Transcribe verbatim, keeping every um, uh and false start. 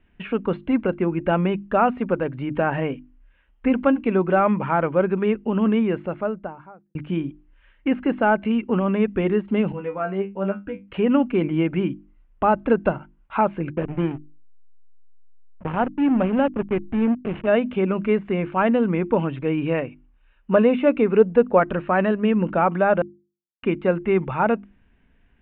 विश्व कुश्ती प्रतियोगिता में कांस्य पदक जीता है। तिरपन किलोग्राम भार वर्ग में उन्होंने ये सफलता हासिल की। इसके साथ ही उन्होंने पेरिस में होने वाले ओलंपिक खेलों के लिए भी पात्रता हासिल कर ली। भारतीय महिला क्रिकेट टीम एशियाई खेलों के सेमीफाइनल में पहुंच गई है। मलेशिया के विरुद्ध क्वार्टर फाइनल में मुकाबला के चलते भारत